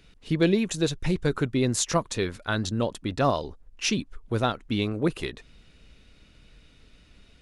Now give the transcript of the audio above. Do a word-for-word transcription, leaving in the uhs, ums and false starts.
He believed that a paper could be instructive and not be dull, cheap without being wicked.